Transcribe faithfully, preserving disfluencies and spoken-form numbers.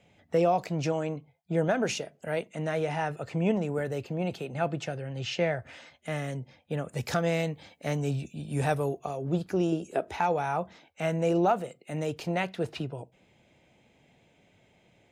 they all can join your membership, right? And now you have a community where they communicate and help each other and they share. And, you know, they come in and they, you have a, a weekly uh, powwow and they love it and they connect with people.